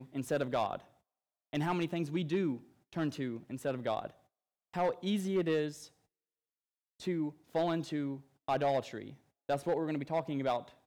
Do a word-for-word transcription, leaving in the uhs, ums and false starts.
instead of God, and how many things we do turn to instead of God. How easy it is to fall into idolatry. That's what we're going to be talking about